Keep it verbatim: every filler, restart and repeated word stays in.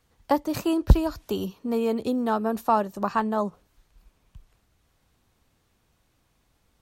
Ydych chi'n priodi neu yn uno mewn ffordd wahanol?